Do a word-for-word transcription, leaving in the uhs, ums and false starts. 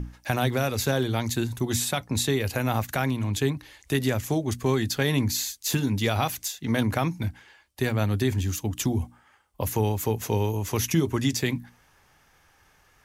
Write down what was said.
Han har ikke været der særlig lang tid. Du kan sagtens se, at han har haft gang i nogle ting. Det, de har fokus på i træningstiden, de har haft imellem kampene, det har været noget defensiv struktur. Og få, få, få, få styr på de ting.